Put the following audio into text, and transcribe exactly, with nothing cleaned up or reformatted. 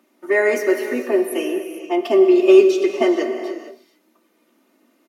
varies with frequency and can be age-dependent.